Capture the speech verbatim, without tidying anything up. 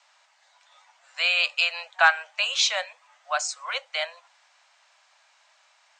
The incantation was written